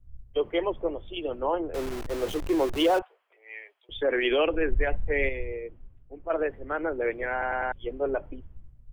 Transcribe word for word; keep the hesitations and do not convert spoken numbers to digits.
lo que hemos conocido, ¿no? En, en, en los últimos días, eh, su servidor desde hace un par de semanas le venía yendo en la pista